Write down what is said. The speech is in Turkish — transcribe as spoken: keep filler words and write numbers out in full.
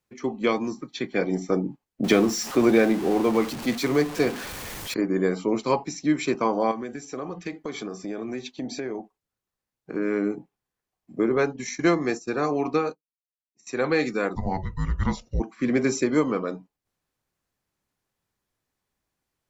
çok yalnızlık çeker insan. Canı sıkılır yani orada vakit geçirmek de şey değil yani. Sonuçta hapis gibi bir şey, tamam A V M'desin ama tek başınasın. Yanında hiç kimse yok. Ee, Böyle ben düşünüyorum mesela orada sinemaya giderdim abi. Böyle biraz korku filmi de seviyorum ya ben.